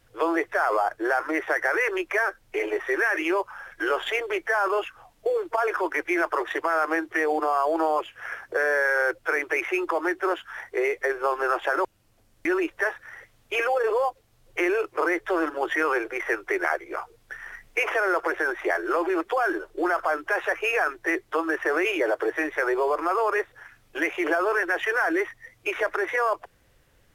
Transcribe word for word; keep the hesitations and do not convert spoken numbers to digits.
donde estaba la mesa académica, el escenario, los invitados, un palco que tiene aproximadamente uno a unos eh, treinta y cinco metros, eh, donde nos alojan periodistas, y luego el resto del Museo del Bicentenario. Eso era lo presencial. Lo virtual, una pantalla gigante donde se veía la presencia de gobernadores, legisladores nacionales, y se apreciaba